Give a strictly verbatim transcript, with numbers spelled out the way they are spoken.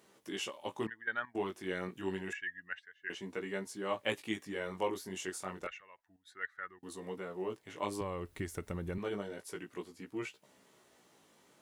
és akkor még ugye nem volt ilyen jó minőségű mesterséges intelligencia, egy-két ilyen valószínűségszámítás alapú szövegfeldolgozó modell volt, és azzal készítettem egy ilyen nagyon-nagyon egyszerű prototípust.